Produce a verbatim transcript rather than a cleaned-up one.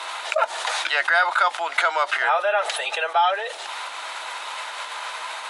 Yeah, grab a couple and come up here. Now that I'm thinking about it,